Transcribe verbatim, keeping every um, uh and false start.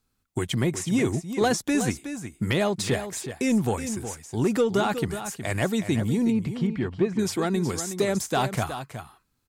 which makes, which you, makes you less busy. Less busy. Mail checks, Mail checks invoices, invoices, legal, legal documents, documents, and everything, everything you need to keep your business running with Stamps dot com.